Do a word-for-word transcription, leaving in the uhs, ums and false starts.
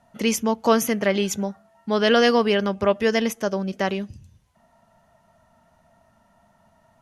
Centrismo con centralismo, modelo de gobierno propio del Estado unitario.